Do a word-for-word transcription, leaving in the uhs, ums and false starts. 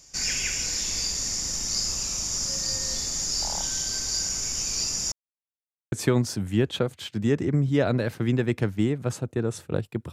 Wirtschaft studiert eben hier an der F H W in der W K W. Was hat dir das vielleicht gebracht?